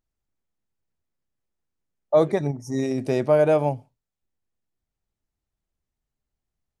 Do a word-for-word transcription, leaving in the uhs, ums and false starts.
Ah ok, donc c'est- t'avais pas regardé avant.